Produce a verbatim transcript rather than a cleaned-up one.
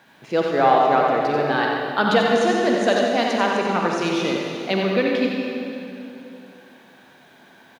Feel free all if you're out there doing that. Um, Jeff, this has been such a fantastic conversation, and we're going to keep